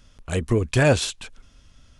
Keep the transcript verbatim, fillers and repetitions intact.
I protest.